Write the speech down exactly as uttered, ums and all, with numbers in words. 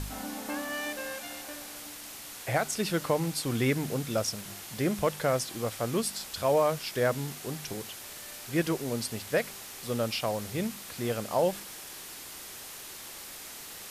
Herzlich willkommen zu Leben und Lassen, dem Podcast über Verlust, Trauer, Sterben und Tod. Wir ducken uns nicht weg, sondern schauen hin, klären auf